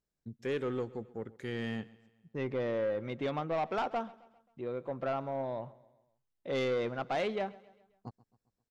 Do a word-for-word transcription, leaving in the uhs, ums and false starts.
Entero, loco, porque... Así que mi tío mandó la plata, digo que compráramos eh, una paella.